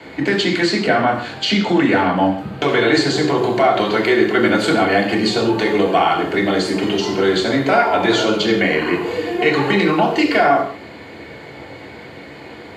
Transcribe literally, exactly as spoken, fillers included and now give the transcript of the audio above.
che si chiama Ci curiamo. Bene, lei si è sempre occupato, oltre che dei problemi nazionali, anche di salute globale, prima all'Istituto Superiore di Sanità, adesso al Gemelli. Ecco, quindi in un'ottica